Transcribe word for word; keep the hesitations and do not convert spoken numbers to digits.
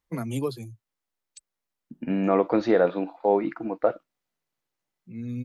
Con amigos, sí. ¿No lo consideras un hobby como tal?